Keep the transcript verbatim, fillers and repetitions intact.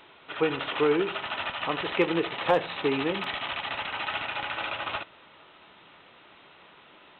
twin screws. I'm just giving this a test sealing.